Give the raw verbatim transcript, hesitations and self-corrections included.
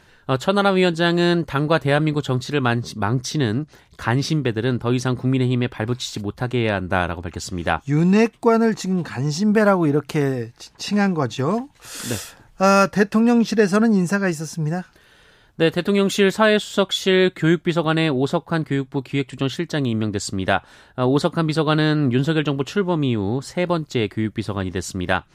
어, 천하람 위원장은 당과 대한민국 정치를 망치, 망치는 간신배들은 더 이상 국민의힘에 발붙이지 못하게 해야 한다라고 밝혔습니다. 윤핵관을 지금 간신배라고 이렇게 칭한 거죠. 네. 어, 대통령실에서는 인사가 있었습니다. 네, 대통령실 사회수석실 교육비서관에 오석환 교육부 기획조정실장이 임명됐습니다. 오석환 비서관은 윤석열 정부 출범 이후 세 번째 교육비서관이 됐습니다.